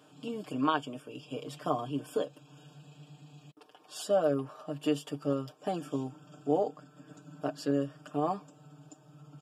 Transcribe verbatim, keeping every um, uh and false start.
You can imagine if we hit his car, he would flip. So, I've just took a painful walk back to the car.